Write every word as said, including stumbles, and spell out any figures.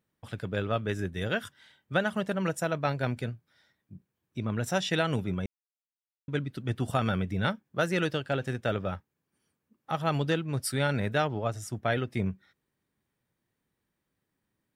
לקבל הלוואה באיזה דרך, ואנחנו ניתן המלצה לבנק גם כן. עם המלצה שלנו ועם יקבל בטוחה מהמדינה, ואז יהיה לו יותר קל לתת את ההלוואה. אחלה, מודל מצוין, נהדר, והוא רץ עשו פיילוטים